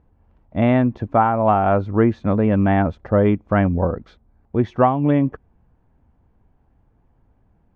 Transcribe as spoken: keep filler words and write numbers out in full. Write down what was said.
and to finalize recently announced trade frameworks. We strongly encourage